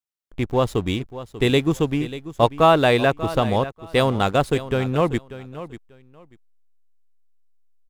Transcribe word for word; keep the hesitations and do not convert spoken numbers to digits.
টিপোৱা ছবি, তেলেগু ছবি অকা লাইলা কোছামত তেওঁ নাগা চৈতন্যৰ